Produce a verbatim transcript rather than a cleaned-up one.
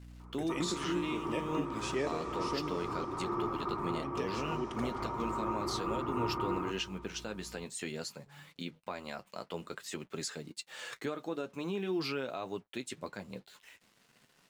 Это интервью нет публичера о том, что и как, где, кто будет отменять, тоже нет такой информации. Но я думаю, что на ближайшем оперштабе станет все ясно и понятно о том, как это все будет происходить. ку ар коды отменили уже, а вот эти пока нет.